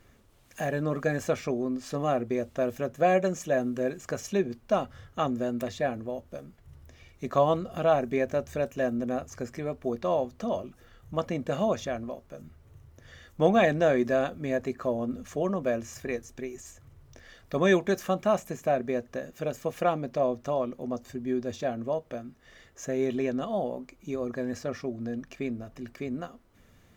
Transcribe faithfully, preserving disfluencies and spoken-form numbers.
är en organisation som arbetar för att världens länder ska sluta använda kärnvapen. I C A N har arbetat för att länderna ska skriva på ett avtal om att inte ha kärnvapen. Många är nöjda med att I C A N får Nobels fredspris. De har gjort ett fantastiskt arbete för att få fram ett avtal om att förbjuda kärnvapen, säger Lena Ag i organisationen Kvinna till kvinna.